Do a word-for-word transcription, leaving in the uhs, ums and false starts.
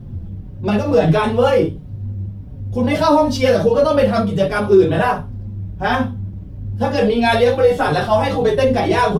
มันก็เหมือนกันเว้ยคุณไม่เข้าห้องเชียร์แต่คุณก็ต้องไปทำกิจกรรมอื่นไหมล่ะฮะถ้าเกิดมีงานเลี้ยงบริษัทแล้วเขาให้คุณไปเต้นไก่ย่าง